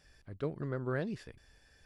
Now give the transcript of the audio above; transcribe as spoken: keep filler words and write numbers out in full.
I don't remember anything.